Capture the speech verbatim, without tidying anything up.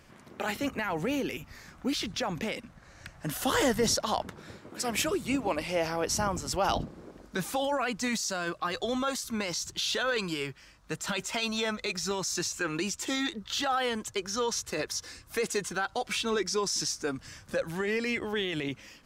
But I think now, really, we should jump in and fire this up, because I'm sure you want to hear how it sounds as well. Before I do so, I almost missed showing you the titanium exhaust system. These two giant exhaust tips fitted to that optional exhaust system that really, really